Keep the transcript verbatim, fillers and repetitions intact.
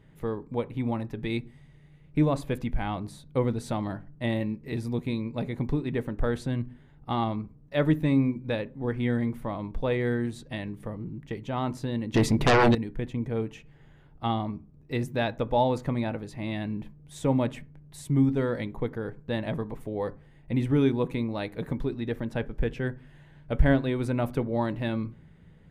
for what he wanted to be. He lost fifty pounds over the summer and is looking like a completely different person. Um, everything that we're hearing from players and from Jay Johnson and Jason Kelly, the new pitching coach, um, is that the ball is coming out of his hand so much smoother and quicker than ever before. And he's really looking like a completely different type of pitcher. Apparently it was enough to warrant him